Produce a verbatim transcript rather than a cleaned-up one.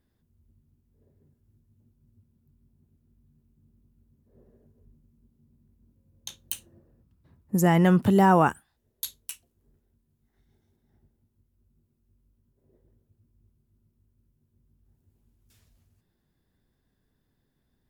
Zanen fulawa.